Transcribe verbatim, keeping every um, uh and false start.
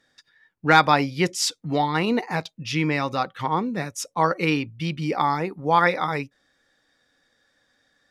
Rabbi Yitzwine at gmail dot com. That's R A B B I Y I